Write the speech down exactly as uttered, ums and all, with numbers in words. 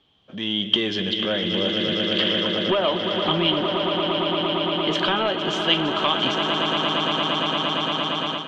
The gears in his brain working. Well, I mean, it's kind of like this thing McCartney said.